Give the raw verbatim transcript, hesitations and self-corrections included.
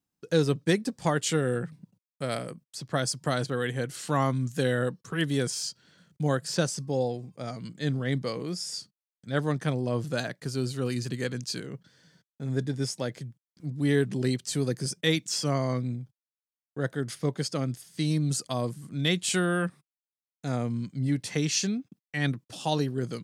it was a big departure, uh, surprise, surprise, by Radiohead from their previous, more accessible um, In Rainbows. And everyone kind of loved that because it was really easy to get into. And they did this like weird leap to like this eight song record focused on themes of nature, um, mutation, and polyrhythm.